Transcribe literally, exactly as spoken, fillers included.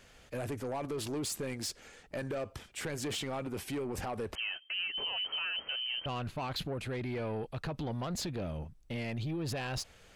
And I think a lot of those loose things end up transitioning onto the field with how they play. On Fox Sports Radio a couple of months ago, and he was asked